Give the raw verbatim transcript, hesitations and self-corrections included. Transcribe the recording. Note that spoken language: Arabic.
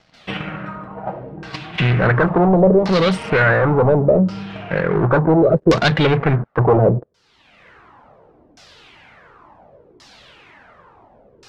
مم، انا اكلت منه مره واحده بس ايام زمان بقى. آه، وكلت منه اسوأ اكله ممكن تاكلها.